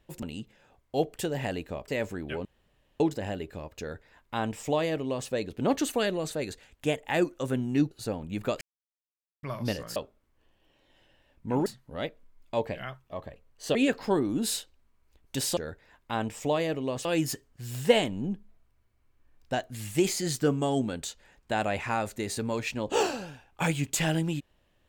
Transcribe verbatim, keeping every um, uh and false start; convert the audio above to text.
money up to the helicopter, everyone, yep. go to the helicopter and fly out of Las Vegas. But not just fly out of Las Vegas, get out of a nuke zone. You've got Blast minutes. So, Maria, right? Okay, yeah. okay. So Maria Cruz decided and fly out of Las Vegas, then that this is the moment that I have this emotional, are you telling me